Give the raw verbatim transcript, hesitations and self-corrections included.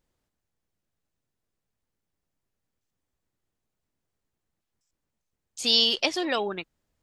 Sí, eso es lo único.